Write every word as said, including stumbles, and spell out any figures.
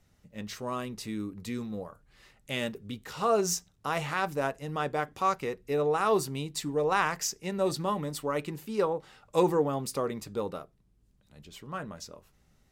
and trying to do more. And because I have that in my back pocket, it allows me to relax in those moments where I can feel overwhelm starting to build up. And I just remind myself,